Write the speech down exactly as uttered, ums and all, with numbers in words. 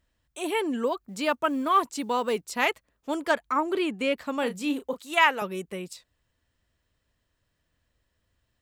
एहन लोक जे अपन नौह चिबबैत छथि हुनकर अङ्गुरी देखि हमर जीह ओकिआए लगैत अछि।